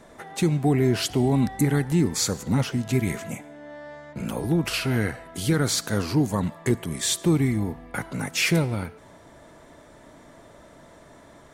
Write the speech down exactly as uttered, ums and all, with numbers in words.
Тем более, что он и родился в нашей деревне. Но лучше я расскажу вам эту историю от начала